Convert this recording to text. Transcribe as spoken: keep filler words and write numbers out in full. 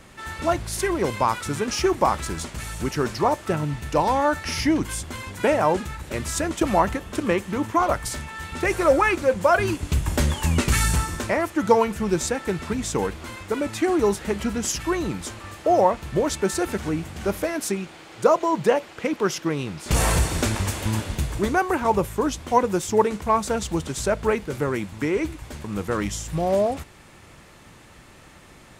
like cereal boxes and shoe boxes, which are dropped down dark chutes, baled, and sent to market to make new products. Take it away, good buddy! After going through the second pre-sort, the materials head to the screens, or more specifically, the fancy double-deck paper screens. Remember how the first part of the sorting process was to separate the very big from the very small?